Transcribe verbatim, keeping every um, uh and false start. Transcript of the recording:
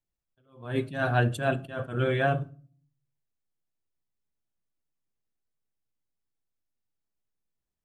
Hello भाई, क्या हालचाल, क्या कर रहे हो यार?